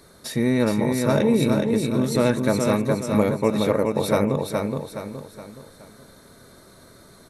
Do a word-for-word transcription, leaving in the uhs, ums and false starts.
Sí, almorzar y, y tú estás descansando, mejor dicho, reposando.